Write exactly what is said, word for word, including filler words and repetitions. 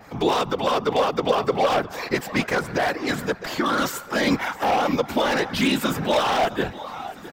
Blood, the blood, the blood, the blood, the blood. It's because that is the purest thing on the planet, Jesus' blood.